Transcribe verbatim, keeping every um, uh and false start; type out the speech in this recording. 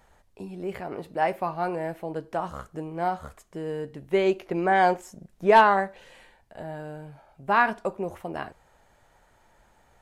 in je lichaam is blijven hangen van de dag, de nacht, de, de week, de maand, het jaar, uh, waar het ook nog vandaan.